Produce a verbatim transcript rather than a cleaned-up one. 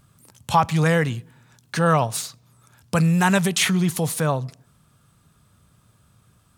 Popularity, girls, but none of it truly fulfilled.